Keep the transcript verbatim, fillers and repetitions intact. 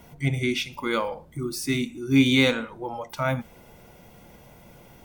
in Haitian Creole, you say réel one more time.